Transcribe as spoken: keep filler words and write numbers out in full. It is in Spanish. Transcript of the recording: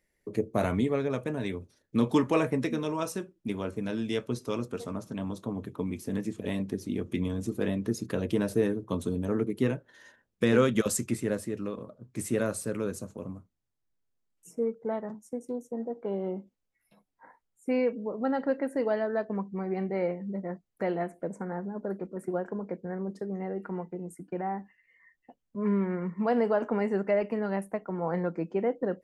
que para mí valga la pena, digo. No culpo a la gente que no lo hace, digo, al final del día, pues todas las personas tenemos como que convicciones diferentes y opiniones diferentes y cada quien hace con su dinero lo que quiera, pero Sí, yo sí quisiera hacerlo, quisiera hacerlo de esa forma. sí, claro, sí, sí, siento que sí, bu- bueno, creo que eso igual habla como que muy bien de, de las, de las personas, ¿no? Porque pues igual como que tener mucho dinero y como que ni siquiera, mm, bueno, igual como dices, cada quien lo gasta como en lo que quiere, pero